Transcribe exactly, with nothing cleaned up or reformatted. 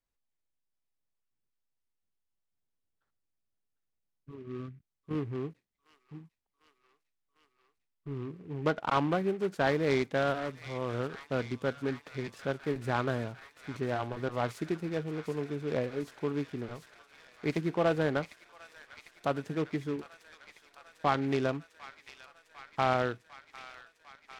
হুম, হুম, হুম, হুম, হুম, but আমরা কিন্তু চাইলে এটা ধর ডিপার্টমেন্ট হেড স্যারকে জানায়া যে আমাদের ভার্সিটি থেকে আসলে কোনো কিছু অ্যারেঞ্জ করবে কিনা, এটা কি করা যায় না? তাদের থেকেও কিছু ফান্ড নিলাম। আর